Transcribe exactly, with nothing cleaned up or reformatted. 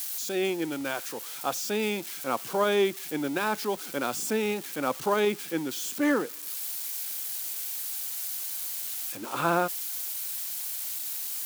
Sing in the natural. I sing and I pray in the natural, and I sing and I pray in the spirit. And I